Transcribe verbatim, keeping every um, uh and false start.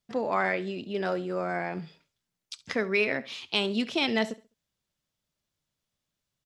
or you you know your career, and you can't necessarily